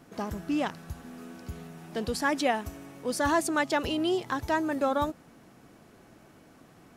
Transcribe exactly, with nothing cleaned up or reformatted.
juta rupiah. Tentu saja, usaha semacam ini akan mendorong